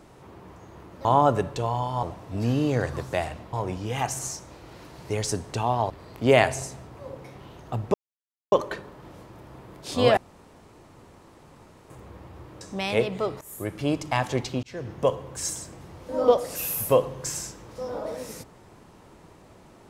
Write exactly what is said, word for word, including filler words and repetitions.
Oh, the doll near the bed. Oh, yes. There's a doll. Yes. A book. Here. Oh. Many okay. books. Repeat after teacher. Books. Books. Books. Books.